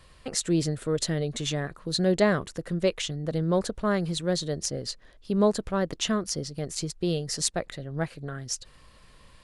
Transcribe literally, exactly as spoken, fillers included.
The next reason for returning to Jacques was no doubt the conviction that in multiplying his residences, he multiplied the chances against his being suspected and recognized.